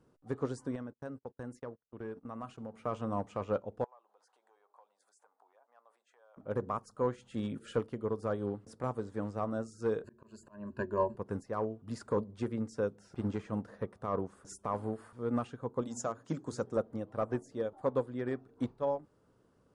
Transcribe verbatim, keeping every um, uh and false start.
wykorzystujemy ten potencjał, który na naszym obszarze, na obszarze Opola Lubelskiego i okolic występuje, mianowicie rybackość i wszelkiego rodzaju sprawy związane z wykorzystaniem tego potencjału. Blisko dziewięćset pięćdziesiąt hektarów stawów w naszych okolicach, kilkusetletnie tradycje w hodowli ryb i to